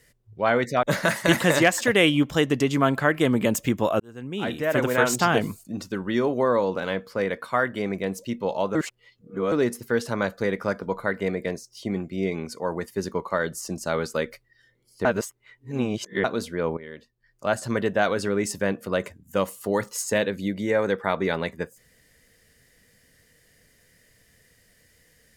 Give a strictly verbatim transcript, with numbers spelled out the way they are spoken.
Why are we talking? Because yesterday you played the Digimon card game against people other than me I did. for I the went first out into time. The, into the real world, and I played a card game against people. Although really, it's the first time I've played a collectible card game against human beings or with physical cards since I was like, yeah, this, that was real weird. The last time I did that was a release event for like the fourth set of Yu-Gi-Oh! They're probably on like the